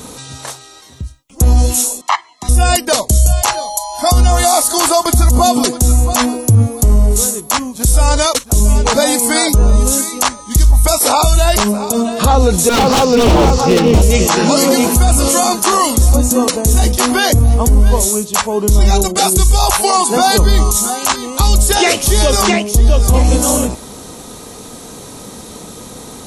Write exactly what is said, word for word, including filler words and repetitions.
Side though. Culinary art school's open to the public. Just sign up, pay your fee. You get Professor Holiday. Holiday, Holiday. Let's get Professor Drum Cruise. Take your pick. We got the best of both worlds, baby. O J, get him.